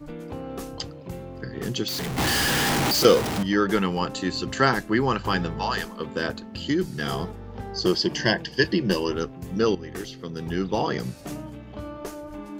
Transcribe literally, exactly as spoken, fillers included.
Very interesting. So you're going to want to subtract. We want to find the volume of that cube now. So subtract fifty milliliters from the new volume.